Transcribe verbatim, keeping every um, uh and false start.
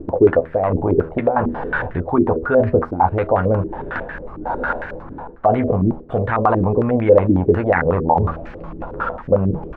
คุยกับแฟนคุยกับที่บ้านหรือคุยกับเพื่อนปรึกษาใครก่อนมันตอนนี้ผมผมทำอะไรมันก็ไม่มีอะไรดีเป็นสักอย่างเลยหมอมัน